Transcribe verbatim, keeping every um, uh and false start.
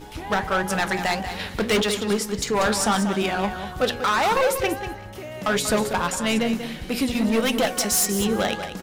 records and everything, but they just released the To Our Son video, which I always think are so fascinating because you really get to see like